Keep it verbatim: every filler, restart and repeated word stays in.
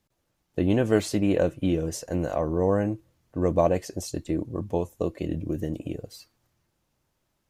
The University of Eos and the Auroran Robotics Institute were both located within Eos.